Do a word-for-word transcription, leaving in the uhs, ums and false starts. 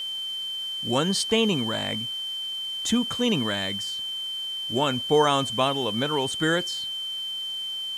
one staining rag, two cleaning rags, one four ounce bottle of mineral spirits,